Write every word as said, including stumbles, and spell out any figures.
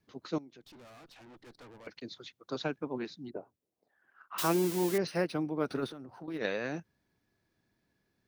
북송 조치가 잘못됐다고 밝힌 소식부터 살펴보겠습니다. 한국의 새 정부가 들어선 후에